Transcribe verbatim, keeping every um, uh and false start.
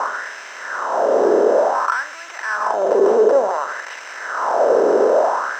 I'm going to ask you to watch.